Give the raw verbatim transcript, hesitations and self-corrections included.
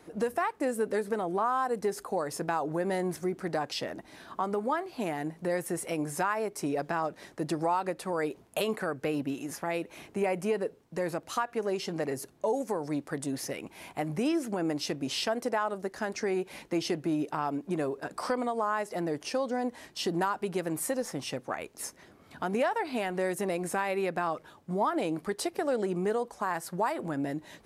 The fact is that there's been a lot of discourse about women's reproduction. On the one hand, there's this anxiety about the derogatory anchor babies, right? The idea that there's a population that is over-reproducing, and these women should be shunted out of the country. They should be, um, you know, criminalized, and their children should not be given citizenship rights. On the other hand, there's an anxiety about wanting, particularly middle-class white women,